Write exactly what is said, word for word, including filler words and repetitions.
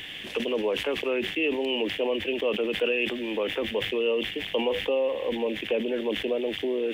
गुरुत्वपूर्ण बैठक रही मुख्यमंत्री अध्यक्षतार बैठक बस समस्त मंत्री कैबिनेट मंत्री मानक